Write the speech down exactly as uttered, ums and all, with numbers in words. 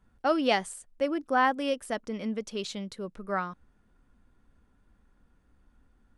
Oh yes, they would gladly accept an invitation to a pogrom.